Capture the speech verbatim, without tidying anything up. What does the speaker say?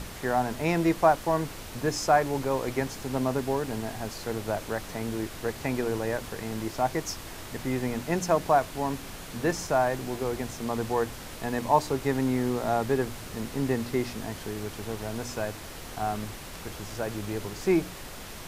If you're on an A M D platform, this side will go against the motherboard, and that has sort of that rectangular, rectangular layout for A M D sockets. If you're using an Intel platform, this side will go against the motherboard, and they've also given you a bit of an indentation, actually, which is over on this side, um, which is the side you'll be able to see.